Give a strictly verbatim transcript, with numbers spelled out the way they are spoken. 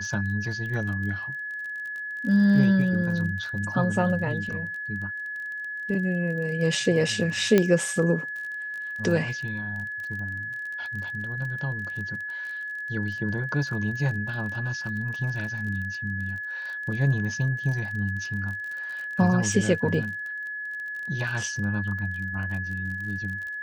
嗓音就是越老越好，越越有那种嗯，醇厚沧的那桑的感觉，种味道，对吧？对对对对，也是也是，嗯，是一个思路。哦，而对，且对吧，很很多那个道路可以走。有有的歌手年纪很大了，他那嗓音听着还是很年轻的呀。我觉得你的声音听着也很年轻啊，反正哦，我觉谢谢鼓励。得反正压实的那种感觉吧，感觉也就